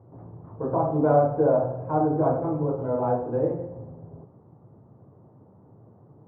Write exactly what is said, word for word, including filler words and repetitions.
We're talking about uh, how does God come to us in our lives today.